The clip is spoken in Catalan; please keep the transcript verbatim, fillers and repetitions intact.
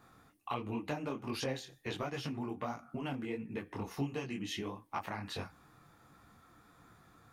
Al voltant del procés es va desenvolupar un ambient de profunda divisió a França.